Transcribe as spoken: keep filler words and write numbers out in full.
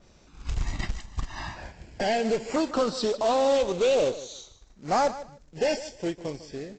And the frequency of this, not this frequency,